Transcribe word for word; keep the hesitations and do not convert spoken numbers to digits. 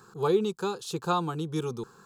ವೈಣಿಖ ಶಿಖಾಮಣಿ ಬಿರುದು.